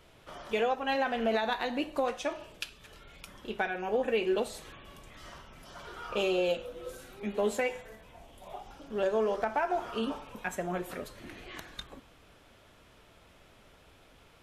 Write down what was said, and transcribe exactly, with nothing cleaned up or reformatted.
Yo le voy a poner la mermelada al bizcocho. Y para no aburrirlos, eh, entonces luego lo tapamos y hacemos el frosting.